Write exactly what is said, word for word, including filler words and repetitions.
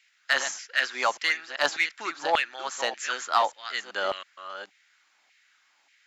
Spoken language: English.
as as we obtain as we put more and more sensors out in the uh,